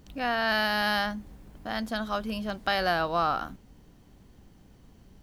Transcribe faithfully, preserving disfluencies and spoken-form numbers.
แกแฟนฉันเขาทิ้งฉันไปแล้วอ่ะ